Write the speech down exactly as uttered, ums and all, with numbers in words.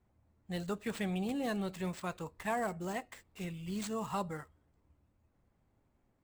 Nel doppio femminile hanno trionfato Cara Black e Lizo Huber.